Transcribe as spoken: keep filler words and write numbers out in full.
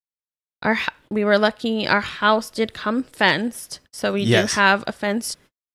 our we were lucky. Our house did come fenced, so we yes. do have a fenced